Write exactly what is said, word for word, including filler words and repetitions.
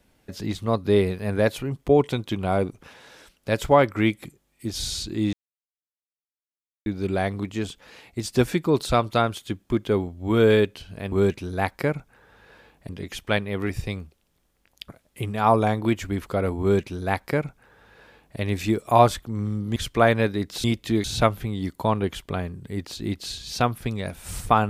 It's, it's not there, and that's important to know. That's why Greek is is the languages. It's difficult sometimes to put a word and word lekker and explain everything. In our language, we've got a word lekker, and if you ask me to explain it, it's need to something you can't explain. It's it's something uh, fun.